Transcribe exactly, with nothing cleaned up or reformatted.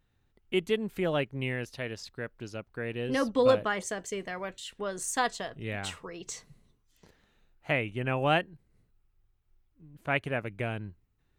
It didn't feel like near as tight a script as Upgrade is. No bullet but... biceps either, which was such a yeah. treat. Hey, you know what? If I could have a gun